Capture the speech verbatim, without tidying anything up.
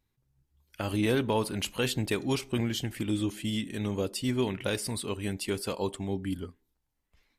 Ariel baut entsprechend der ursprünglichen Philosophie innovative und leistungsorientierte Automobile.